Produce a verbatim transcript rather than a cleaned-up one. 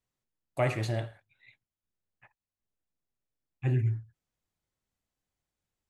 乖学生，他就